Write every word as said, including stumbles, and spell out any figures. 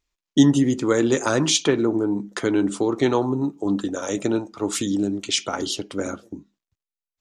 Individuelle Einstellungen können vorgenommen und in eigenen Profilen gespeichert werden.